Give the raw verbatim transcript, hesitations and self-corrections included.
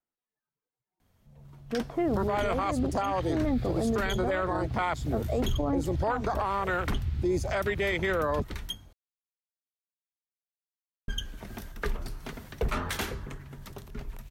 The two provider hospitality to the stranded airline passengers. It is important to honor these everyday heroes.